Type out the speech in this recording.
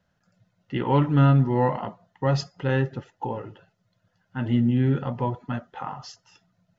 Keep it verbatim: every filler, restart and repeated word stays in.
The old man wore a breastplate of gold, and he knew about my past.